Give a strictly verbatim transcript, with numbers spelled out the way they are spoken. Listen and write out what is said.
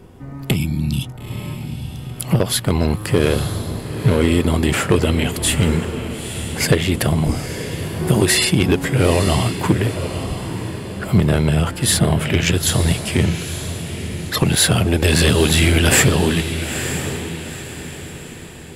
Hymni. Lorsque mon cœur, noyé dans des flots d'amertume, s'agite en moi, de roussi et de pleurs lents à couler, comme une mer qui s'enfle et jette son écume sur le sable désert odieux la fait rouler.